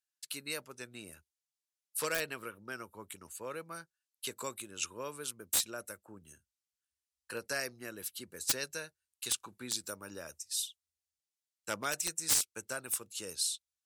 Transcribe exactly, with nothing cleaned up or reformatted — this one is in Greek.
σκηνή από ταινία. Φοράει ένα βραγμένο κόκκινο φόρεμα και κόκκινες γόβες με ψηλά τακούνια. Κρατάει μια λευκή πετσέτα και σκουπίζει τα μαλλιά της. Τα μάτια της πετάνε φωτιές.